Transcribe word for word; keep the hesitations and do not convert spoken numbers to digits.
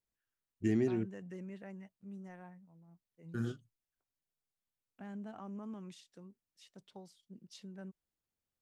Demir mi? Ben de demir hani mineral olan Hı. demir. Ben de anlamamıştım. İşte toz içinde